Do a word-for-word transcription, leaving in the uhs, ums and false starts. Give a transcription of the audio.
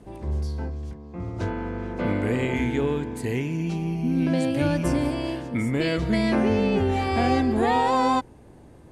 May your days May your days be merry, merry and bright.